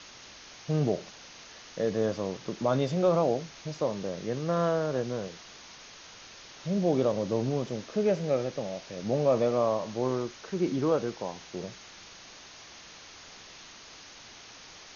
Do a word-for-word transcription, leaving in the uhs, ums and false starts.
행복에 대해서 또 많이 생각을 하고 했었는데, 옛날에는 행복이란 거 너무 좀 크게 생각을 했던 것 같아. 뭔가 내가 뭘 크게 이뤄야 될 것 같고,